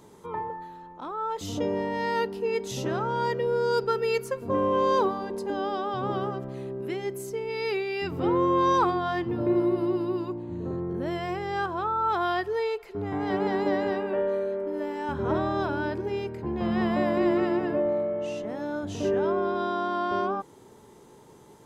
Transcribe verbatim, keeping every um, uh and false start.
Asher kitshanu b'mitzvotav v'tzivanu lehadlik ner, lehadlik ner shel shalom.